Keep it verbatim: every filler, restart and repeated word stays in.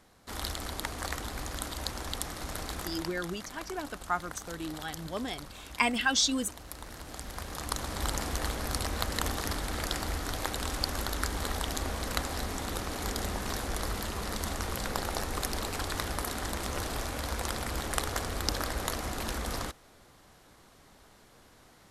Where we talked about the Proverbs thirty-one woman and how she was